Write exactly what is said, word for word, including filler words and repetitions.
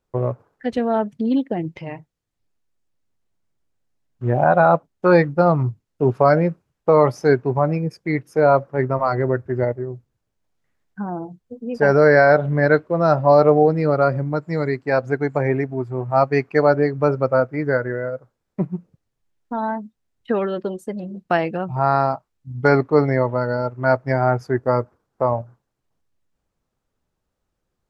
थोड़ा। का जवाब नीलकंठ है। यार आप तो एकदम तूफानी तौर से, तूफानी की स्पीड से आप एकदम आगे बढ़ती जा रही हो। हाँ, तो ये बात। चलो यार, मेरे को ना और वो नहीं हो रहा, हिम्मत नहीं हो रही कि आपसे कोई पहेली पूछो। आप एक के बाद एक बस बताती ही जा रही हो यार। हाँ, छोड़ दो, तुमसे नहीं हो पाएगा। हाँ, बिल्कुल नहीं हो पाएगा यार, मैं अपनी हार स्वीकारता हूँ।